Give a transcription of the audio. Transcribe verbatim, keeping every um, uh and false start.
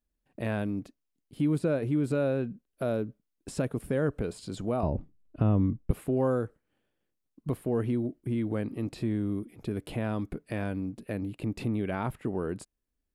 and he was a he was a, a psychotherapist as well. Um, before before he he went into into the camp, and and he continued afterwards.